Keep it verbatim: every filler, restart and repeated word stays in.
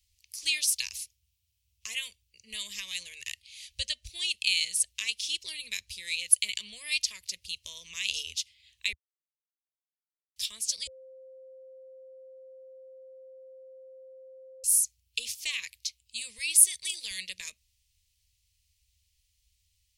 clear stuff. I don't know how I learned that. But the point is, I keep learning about periods, and the more I talk to people my age, I constantly a fact you recently learned about